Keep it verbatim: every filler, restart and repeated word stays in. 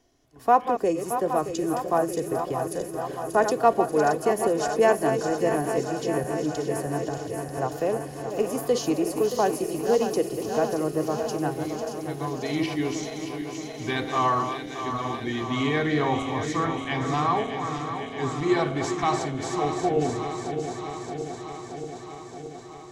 Faptul că există vaccinuri false pe piață face ca populația să își piardă încrederea în serviciile publice de sănătate. La fel, există și riscul falsificării certificatelor de vaccinare. That are, you know, the, the area of concern, and now, as we are discussing so-called